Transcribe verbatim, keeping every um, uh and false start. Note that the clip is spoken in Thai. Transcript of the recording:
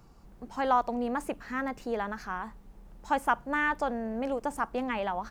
พลอยรอตรงนี้มาสิบห้านาทีแล้วนะคะพลอยซับหน้าจนไม่รู้จะซับยังไงแล้วอะ